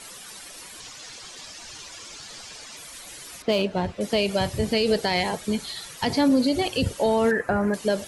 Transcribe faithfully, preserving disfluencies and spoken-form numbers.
सही बात है, सही बात है, सही बताया आपने। अच्छा मुझे ना एक और अ, मतलब